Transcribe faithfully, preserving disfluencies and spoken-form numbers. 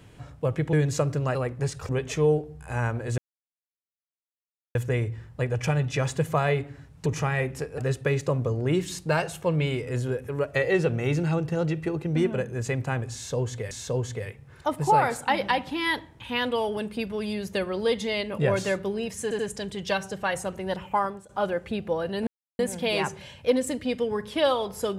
where people are doing something like like this ritual um, is if they like they're trying to justify to try to, this based on beliefs. That's for me is it is amazing how intelligent people can be, mm-hmm. but at the same time it's so scary, so scary. Of it's course, like, I, I can't handle when people use their religion yes. or their belief system to justify something that harms other people. And in this case, yeah. innocent people were killed, so